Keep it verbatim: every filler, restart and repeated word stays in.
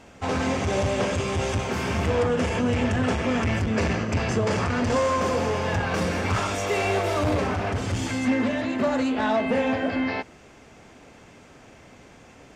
So I know that I'm still alive. To anybody out there